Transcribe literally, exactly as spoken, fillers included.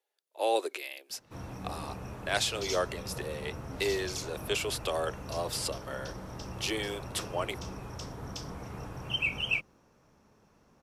all the games. Uh, National Yard Games Day is the official start of summer, June twentieth.